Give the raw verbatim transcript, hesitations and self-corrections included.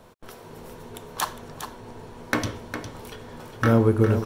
Now we're going to